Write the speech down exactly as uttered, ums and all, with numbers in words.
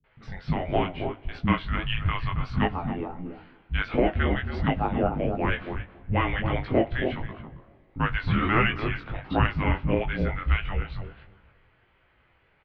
so much, especially that he doesn't discover more, is how can we discover more about life when we don't talk to each other? Right, this humanity is comprised of all these individuals.